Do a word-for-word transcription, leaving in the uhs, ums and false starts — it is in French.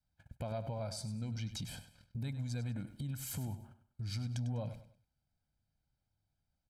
par rapport à son objectif. Dès que vous avez le « il faut »,« je dois »,